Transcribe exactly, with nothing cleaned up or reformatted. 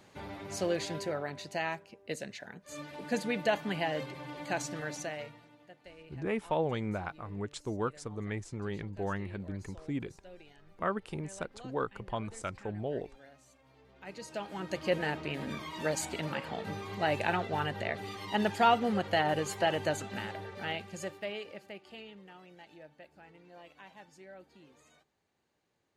solution to a wrench attack is insurance. Because we've definitely had customers say that they... The day following that on which the works of the masonry and boring had been completed, Barbicane set to work upon the central mold. I just don't want the kidnapping risk in my home. Like, I don't want it there. And the problem with that is that it doesn't matter, right? Because if they if they came knowing that you have Bitcoin and you're like, I have zero keys.